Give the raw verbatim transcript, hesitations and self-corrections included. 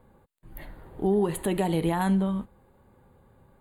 Uh, estoy galereando.